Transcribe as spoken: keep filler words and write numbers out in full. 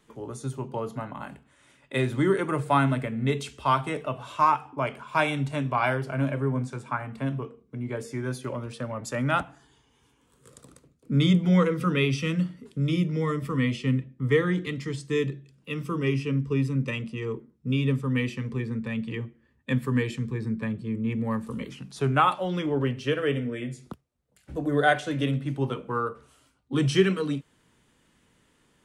cool. This is what blows my mind. Is we were able to find like a niche pocket of hot, like high intent buyers. I know everyone says high intent, but when you guys see this, you'll understand why I'm saying that. Need more information, need more information, very interested, information, please and thank you. Need information, please and thank you. Information, please and thank you. Need more information. So not only were we generating leads, but we were actually getting people that were legitimately